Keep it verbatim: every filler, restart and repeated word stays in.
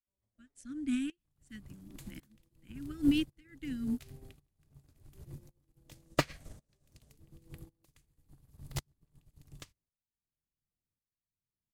But someday, said the old man, they will meet their doom.